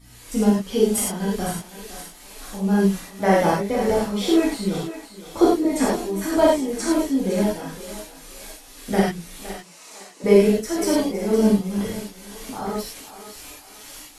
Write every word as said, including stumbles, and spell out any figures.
하지만 개의치 않았다. 엄마는 날 낳을 때보다 더 힘을 주며 커튼을 잡고 상반신을 천천히 내렸다. 난 내게 천천히 내려가는 엄마를 말없이